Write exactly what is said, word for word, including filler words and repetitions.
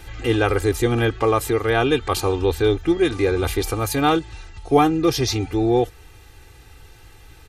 en la recepción en el Palacio Real el pasado doce de octubre, el día de la fiesta nacional, cuando se situó